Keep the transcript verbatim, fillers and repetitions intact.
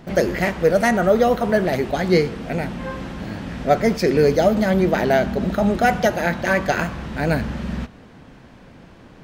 tự khác vì nó thấy là nói dối không đem lại hiệu quả gì, đó là và cái sự lừa dối nhau như vậy là cũng không có cho cả ai cả, đó là